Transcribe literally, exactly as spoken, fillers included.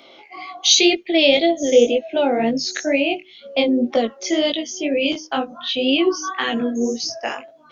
She played Lady Florence Craye in the third series of "Jeeves and Wooster".